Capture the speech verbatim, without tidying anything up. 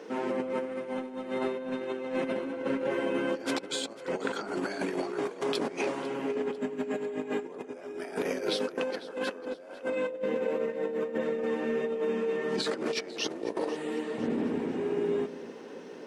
He's gonna change the world.